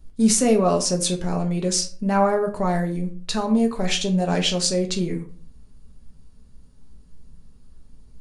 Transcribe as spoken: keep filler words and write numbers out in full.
Ye say well, said Sir Palomides. Now I require you, tell me a question that I shall say to you.